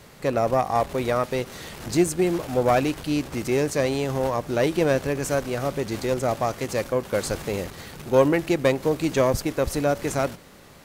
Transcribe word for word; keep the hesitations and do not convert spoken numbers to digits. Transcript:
के अलावा आपको यहाँ पे जिस भी मोबाइल की डिटेल चाहिए हो अप्लाई के मेथड के साथ यहाँ पे डिटेल्स आप आके चेकआउट कर सकते हैं। गवर्नमेंट के बैंकों की जॉब्स की तफसीलात के साथ